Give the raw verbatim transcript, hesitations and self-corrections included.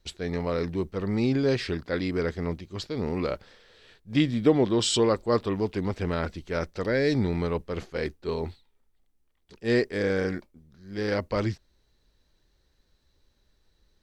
sostegno vale il due per mille, scelta libera che non ti costa nulla. D di Domodossola, quattro il voto in matematica, tre il numero perfetto. E eh, le apparizioni